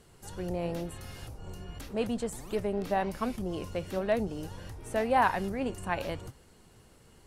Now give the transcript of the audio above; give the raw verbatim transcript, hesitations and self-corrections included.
screenings, maybe just giving them company if they feel lonely. So yeah, I'm really excited.